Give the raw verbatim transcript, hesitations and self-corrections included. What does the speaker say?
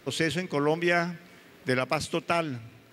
proceso en Colombia de la paz total.